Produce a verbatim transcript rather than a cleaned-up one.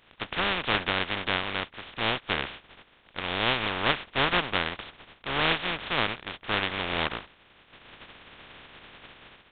The turtles are diving down after small fish, and along the rough-bordered banks, the rising sun is spreading the water.